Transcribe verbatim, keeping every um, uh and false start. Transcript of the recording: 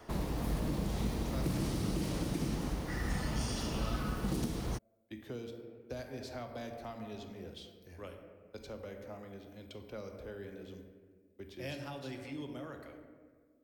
Because that is how bad communism is. Yeah. Right. That's how bad communism and totalitarianism, which is... And how they view America.